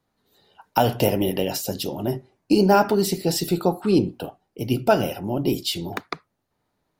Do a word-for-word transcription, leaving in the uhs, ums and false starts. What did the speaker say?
Al termine della stagione il Napoli si classificò quinto ed il Palermo decimo.